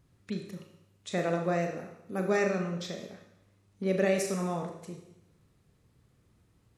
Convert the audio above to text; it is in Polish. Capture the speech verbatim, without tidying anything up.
Pito, c'era la guerra, la guerra non c'era. Gli ebrei sono morti.